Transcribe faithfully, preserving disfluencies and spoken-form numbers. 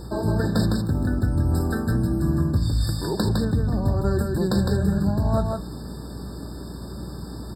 Broken heart again.